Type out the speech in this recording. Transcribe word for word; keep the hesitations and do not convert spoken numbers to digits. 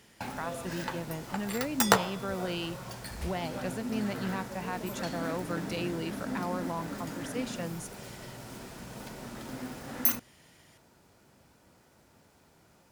Reciprocity given in a very neighborly way. Doesn't mean that you have to have each other over daily for hour-long conversations.